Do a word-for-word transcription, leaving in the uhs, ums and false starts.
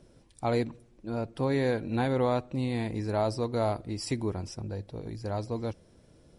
Ali to je najverovatnije iz razloga, i siguran sam da je to iz razloga,